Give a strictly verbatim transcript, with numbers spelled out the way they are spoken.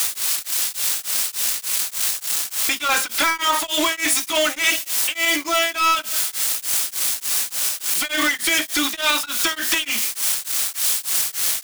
Because the powerful winds is going to hit England on February fifth, two thousand thirteen.